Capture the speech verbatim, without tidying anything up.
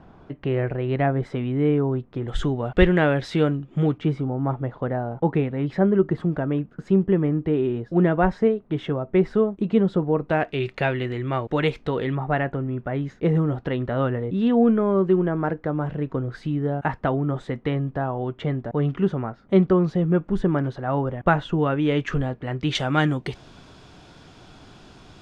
que regrabe ese video y que lo suba, pero una versión muchísimo más mejorada. Ok, revisando lo que es un K-Mate, simplemente es una base que lleva peso y que no soporta el cable del mouse. Por esto el más barato en mi país es de unos treinta dólares y uno de una marca más reconocida hasta unos setenta o ochenta o incluso más. Entonces me puse manos a la obra. Pazu había hecho una plantilla a mano que